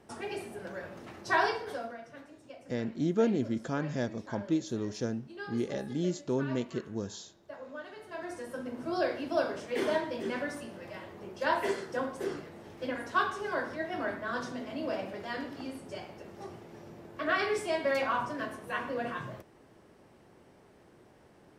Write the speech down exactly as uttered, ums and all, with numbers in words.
And even if we can't have a complete solution, we at least don't make it worse. That when one of its members does something cruel or evil or betrays them, they never see him again. They just don't see him. They never talk to him or hear him or acknowledge him in any way. For them, he's dead. And I understand very often that's exactly what happened.